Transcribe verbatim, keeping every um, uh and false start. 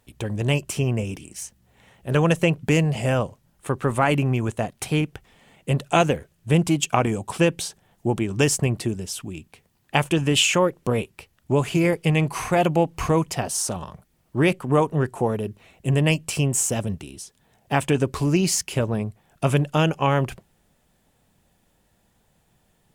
during the nineteen eighties. And I want to thank Ben Hill for providing me with that tape and other vintage audio clips we'll be listening to this week. After this short break, we'll hear an incredible protest song Rick wrote and recorded in the nineteen seventies after the police killing of an unarmed